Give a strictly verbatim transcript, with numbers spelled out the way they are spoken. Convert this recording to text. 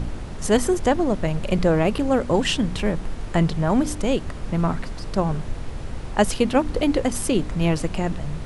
"This is developing into a regular ocean trip, and no mistake," remarked Tom, as he dropped into a seat near the cabin.